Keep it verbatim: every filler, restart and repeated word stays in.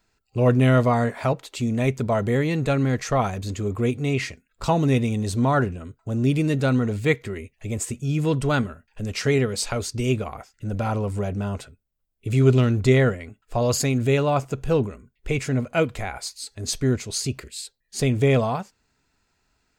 Lord Nerevar helped to unite the barbarian Dunmer tribes into a great nation, culminating in his martyrdom when leading the Dunmer to victory against the evil Dwemer and the traitorous House Dagoth in the Battle of Red Mountain. If you would learn daring, follow Saint Veloth the Pilgrim, patron of outcasts and spiritual seekers. Saint Veloth